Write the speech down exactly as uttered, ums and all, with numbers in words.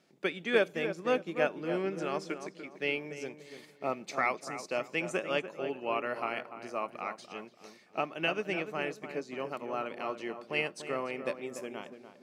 But you do have things. Look, you got loons and all sorts of cute things, and um, trouts and stuff. Things that like cold water, high dissolved oxygen. Um, another thing you'll find is because you don't have a lot of algae or plants growing, that means they're not